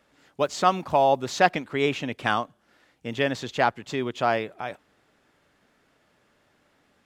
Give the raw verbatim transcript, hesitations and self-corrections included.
what some call the second creation account in Genesis chapter two, which I, I